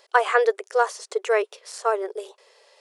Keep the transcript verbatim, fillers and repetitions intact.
I handed the glasses to Drake silently.